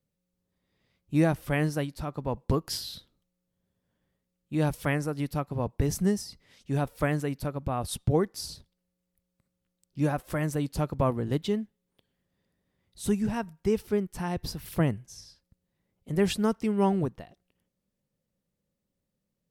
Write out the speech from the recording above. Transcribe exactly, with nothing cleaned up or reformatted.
You have friends that you talk about books. You have friends that you talk about business. You have friends that you talk about sports. You have friends that you talk about religion. So you have different types of friends. And there's nothing wrong with that.